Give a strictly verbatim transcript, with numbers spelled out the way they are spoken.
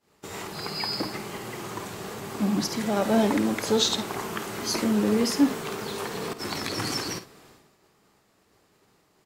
Nu muss die Wabe halt immer zuerst ein bisschen lösen.